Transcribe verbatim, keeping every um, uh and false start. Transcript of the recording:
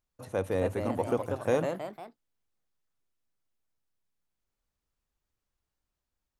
في, في, في جنوب افريقيا، تخيل.